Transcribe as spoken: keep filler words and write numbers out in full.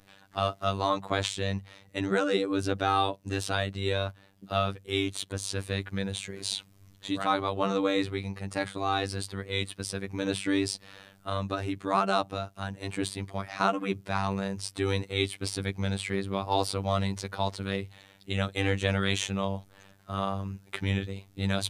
a, a long question. And really it was about this idea of age-specific ministries. She right. talked about one of the ways we can contextualize is through age-specific ministries. Um, but he brought up a, an interesting point. How do we balance doing age-specific ministries while also wanting to cultivate, you know, intergenerational um, community, you know,